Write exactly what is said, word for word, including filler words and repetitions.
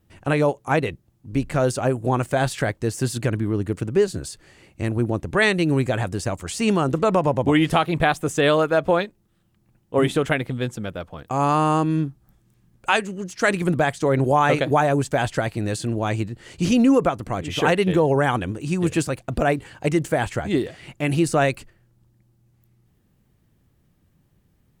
And I go, I did, because I want to fast track this. This is going to be really good for the business. And we want the branding, and we got to have this out for SEMA, and the blah, blah, blah, blah, blah. Were you talking past the sale at that point? Or are you still trying to convince him at that point? Um, I was trying to give him the backstory and why okay. why I was fast tracking this and why he did. He knew about the project. Sure, I didn't yeah, go yeah. around him. He was yeah. just like, but I, I did fast track. Yeah, yeah. And he's like,